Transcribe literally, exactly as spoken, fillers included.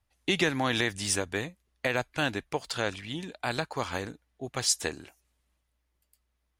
Également élève d'Isabey, elle a peint des portraits à l'huile, à l'aquarelle, au pastel.